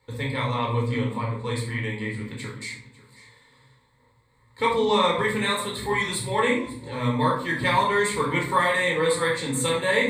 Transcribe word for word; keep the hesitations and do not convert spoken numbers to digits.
to think out loud with you and find a place for you to engage with the church. A couple uh, brief announcements for you this morning. Uh, mark your calendars for Good Friday and Resurrection Sunday.